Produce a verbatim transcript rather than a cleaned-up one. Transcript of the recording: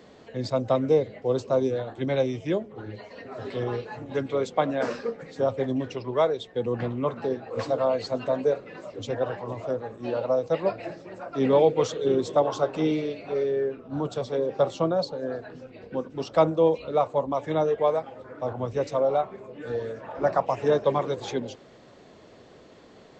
en Santander por esta primera edición, porque dentro de España se hacen en muchos lugares, pero en el norte que se haga en Santander, pues hay que reconocer y agradecerlo. Y luego pues eh, estamos aquí eh, muchas eh, personas eh, buscando la formación adecuada para, como decía Chabela, eh, la capacidad de tomar decisiones.